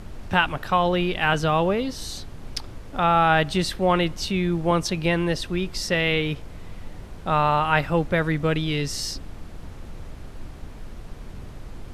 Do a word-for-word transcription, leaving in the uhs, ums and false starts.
Pat McCauley, as always. I uh, just wanted to once again this week say uh, I hope everybody is